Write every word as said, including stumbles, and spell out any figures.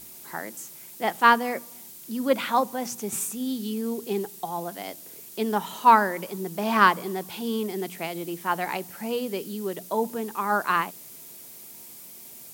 parts. That, Father, you would help us to see you in all of it, in the hard, in the bad, in the pain, in the tragedy. Father, I pray that you would open our eyes